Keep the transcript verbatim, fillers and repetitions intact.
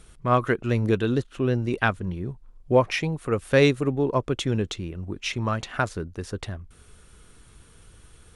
Margaret lingered a little in the avenue, watching for a favourable opportunity in which she might hazard this attempt.